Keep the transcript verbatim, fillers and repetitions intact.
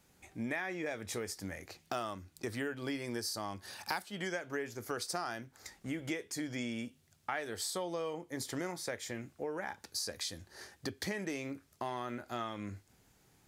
Now you have a choice to make. Um, if you're leading this song, after you do that bridge the first time, you get to the either solo instrumental section or rap section, depending on um,